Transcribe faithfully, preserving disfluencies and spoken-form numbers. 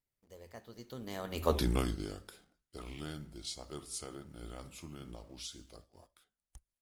Debekatu ditu neonikotinoideak, erleen desagertzearen erantzule nagusietakoak.